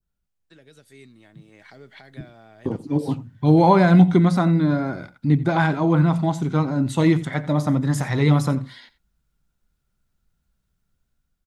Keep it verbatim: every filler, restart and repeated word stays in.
الاجازه فين؟ يعني حابب حاجه هنا في هو مصر؟ هو اه يعني ممكن مثلا آه، نبداها الاول هنا في مصر كده، نصيف في حته مثلا مدينه ساحليه مثلا.